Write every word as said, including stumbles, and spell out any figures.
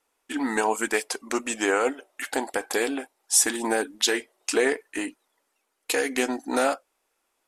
Le film met en vedette Bobby Deol, Upen Patel, Celina Jaikley et Kanggana